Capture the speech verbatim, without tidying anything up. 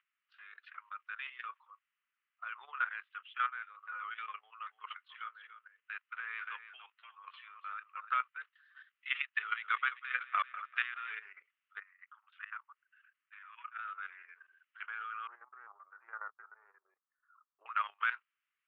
se, se han mantenido con algunas excepciones donde ha habido algunas correcciones de tres, dos puntos, no ha sido nada importante, y teóricamente a partir de, de ¿cómo se llama?, de ahora del primero de noviembre volverían a tener un aumento